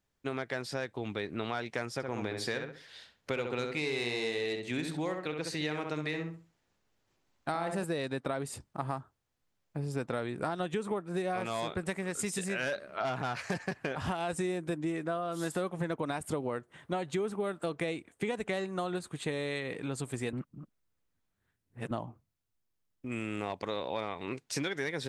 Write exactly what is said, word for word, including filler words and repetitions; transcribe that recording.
no me alcanza de conven- no me alcanza a convencer, pero creo que Juice world, creo que se llama también, Ah, ese es de, de Travis. Ajá. Ese es de Travis. Ah, no, Juice world. ¿o Ya, no? pensé que sí, sí, Sí, sí. eh, ajá. Ajá, sí, entendí. No, me estaba confundiendo con Astro World. No, Juice world, ok. Fíjate que a él no lo escuché lo suficiente. Eh, No. No, pero bueno, siento que tiene canciones